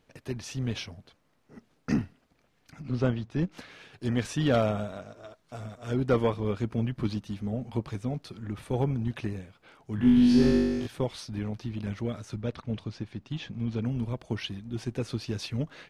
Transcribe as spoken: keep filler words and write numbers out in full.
est-elle si méchante? Nos invités, et merci à, à, à eux d'avoir répondu positivement, représentent le Forum nucléaire. Au lieu d'user les forces des gentils villageois à se battre contre ces fétiches, nous allons nous rapprocher de cette association